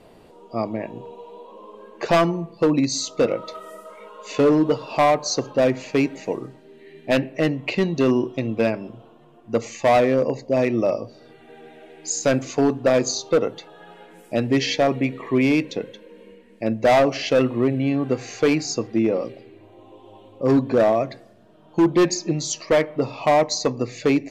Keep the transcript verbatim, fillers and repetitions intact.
Amen. Come, Holy Spirit, fill the hearts of thy faithful, and enkindle in them the fire of thy love. Send forth thy Spirit, and they shall be created, and thou shalt renew the face of the earth. O God, who didst instruct the hearts of the faithful